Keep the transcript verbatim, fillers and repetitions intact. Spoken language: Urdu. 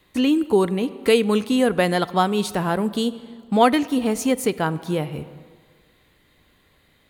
سلین کور نے کئی ملکی اور بین الاقوامی اشتہاروں کی ماڈل کی حیثیت سے کام کیا ہے۔